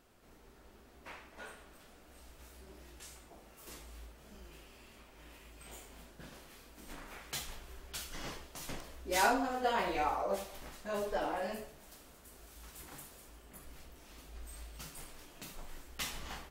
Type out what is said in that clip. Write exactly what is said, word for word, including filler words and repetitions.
Jauhautaan jauhautaan.